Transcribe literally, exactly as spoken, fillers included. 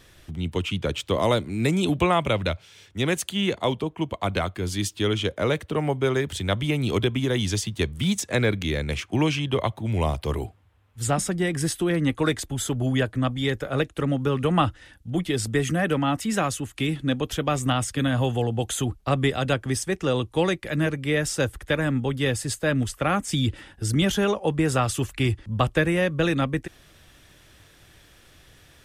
počítač. To ale není úplná pravda. Německý autoklub A D A C zjistil, že elektromobily při nabíjení odebírají ze sítě víc energie, než uloží do akumulátoru. V zásadě existuje několik způsobů, jak nabíjet elektromobil doma. Buď z běžné domácí zásuvky, nebo třeba z náskenného wallboxu. Aby A D A C vysvětlil, kolik energie se v kterém bodě systému ztrácí, změřil obě zásuvky. Baterie byly nabity